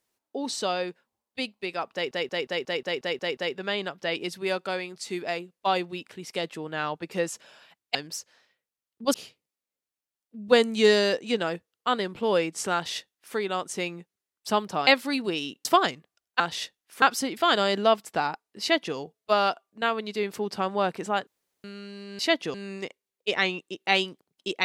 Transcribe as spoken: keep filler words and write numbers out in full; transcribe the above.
also, big, big update, date, date, date, date, date, date, date, date. The main update is we are going to a bi-weekly schedule now because um, was when you're, you know, unemployed slash freelancing sometimes every week, it's fine. Slash, absolutely fine. I loved that schedule. But now when you're doing full-time work, it's like, mm, schedule. Mm, it ain't, it ain't